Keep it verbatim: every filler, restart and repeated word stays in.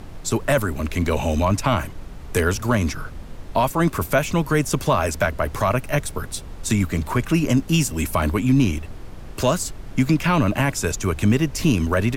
so everyone can go home on time. There's Grainger, offering professional-grade supplies backed by product experts so you can quickly and easily find what you need. Plus, you can count on access to a committed team ready to